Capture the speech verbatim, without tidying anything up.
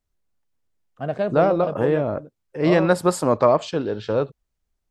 انا خايف لا والله لا، بقول لك هي كده. هي اه. الناس بس ما تعرفش الارشادات